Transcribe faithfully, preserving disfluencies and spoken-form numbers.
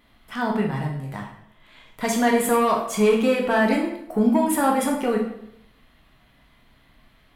사업을 말합니다. 다시 말해서 재개발은 공공사업의 성격을